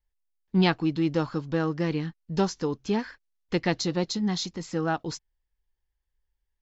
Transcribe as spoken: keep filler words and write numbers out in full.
Някои дойдоха в България, доста от тях, така че вече нашите села